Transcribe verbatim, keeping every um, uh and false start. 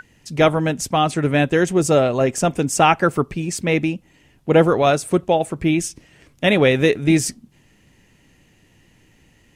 government-sponsored event. Theirs was a, like something soccer for peace, maybe, whatever it was, football for peace. Anyway, the, these